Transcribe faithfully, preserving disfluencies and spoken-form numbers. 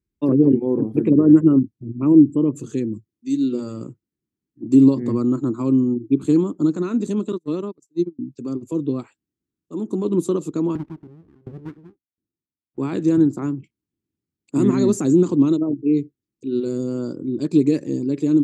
آه، يعني أموره الفكرة بقى إن هادية. إحنا بنحاول نتصرّف في خيمة، دي ال دي اللقطة بقى إمم. إن إحنا نحاول نجيب خيمة، أنا كان عندي خيمة كده صغيرة بس دي بتبقى لفرد واحد، فممكن برضه نتصرّف في كام واحد. وعادي يعني نتعامل. أهم حاجة إمم. بس عايزين ناخد معانا بقى الإيه، ال الأكل جا الأكل يعني